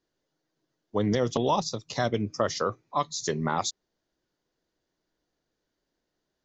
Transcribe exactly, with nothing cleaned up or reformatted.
When there is a loss of cabin pressure, oxygen mask